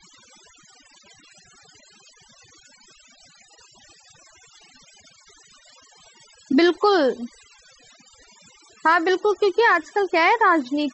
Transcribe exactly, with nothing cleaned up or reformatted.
बिल्कुल, हाँ बिल्कुल, क्योंकि आजकल क्या है, राजनीति